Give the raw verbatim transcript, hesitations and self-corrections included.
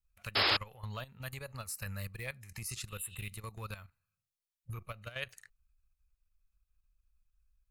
Таро онлайн на девятнадцатое ноября две тысячи двадцать третьего года. Выпадает